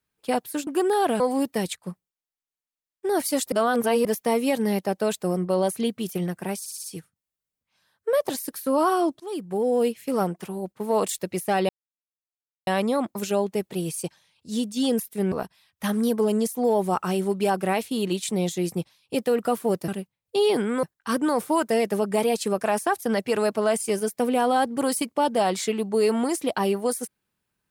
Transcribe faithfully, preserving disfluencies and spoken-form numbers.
Я обсужу Геннара новую тачку. Но все, что Галан Заид достоверно, это то, что он был ослепительно красив. Метросексуал, плейбой, филантроп. Вот что писали о нем в желтой прессе. Единственного. Там не было ни слова о его биографии и личной жизни. И только фото. И, ну, одно фото этого горячего красавца на первой полосе заставляло отбросить подальше любые мысли о его состоянии.